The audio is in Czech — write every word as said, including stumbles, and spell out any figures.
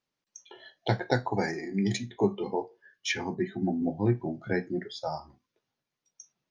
Tak takové je měřítko toho, čeho bychom mohli konkrétně dosáhnout.